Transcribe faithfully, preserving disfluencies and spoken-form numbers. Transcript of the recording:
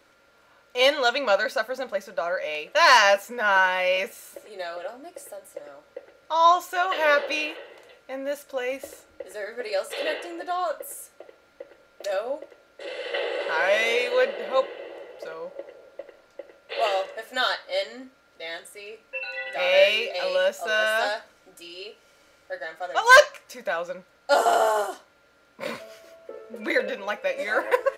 In Loving Mother suffers in place of daughter A. That's nice. You know, it all makes sense now. All so happy in this place. Is everybody else connecting the dots? No? I would hope so. Well, if not, N, Nancy, daughter A, A Alyssa. Alyssa, D, her grandfather. Oh, look! two thousand. Ugh! Weird, didn't like that year.